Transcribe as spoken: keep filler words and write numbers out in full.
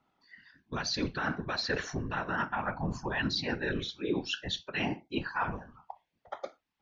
La ciutat va ser fundada a la confluència dels rius Spree i Havel.